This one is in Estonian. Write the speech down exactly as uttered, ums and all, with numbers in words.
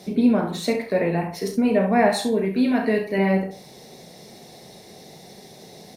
piimandussektorile, sest meil on vaja suuri piimatöötlejaid.